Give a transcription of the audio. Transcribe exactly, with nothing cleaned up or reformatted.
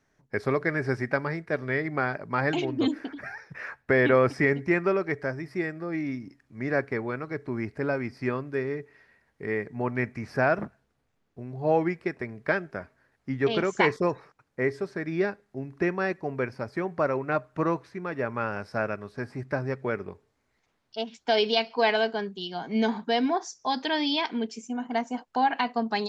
Eso es lo que necesita más Internet y más, más el mundo. Pero sí entiendo lo que estás diciendo y mira, qué bueno que tuviste la visión de eh, monetizar un hobby que te encanta. Y yo creo que eso, Exacto. eso sería un tema de conversación para una próxima llamada, Sara. No sé si estás de acuerdo. Estoy de acuerdo contigo. Nos vemos otro día. Muchísimas gracias por acompañarme.